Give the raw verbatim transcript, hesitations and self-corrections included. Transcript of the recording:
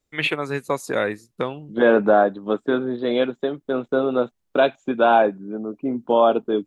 mexer nas redes sociais. Então, Verdade. Vocês, engenheiros, sempre pensando nas praticidades e no que importa